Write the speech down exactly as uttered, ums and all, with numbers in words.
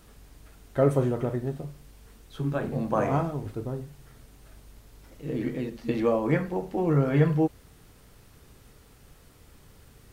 Cal fa la clarineta? Son pare. Mon pare. Ah, vostè pare. Ell jugava bien por, bien por.